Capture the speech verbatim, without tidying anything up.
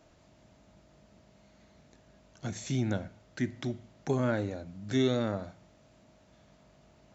афина ты тупая да